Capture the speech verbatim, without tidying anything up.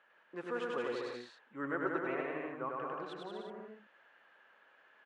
In the first place, you remember the man you knocked out this morning?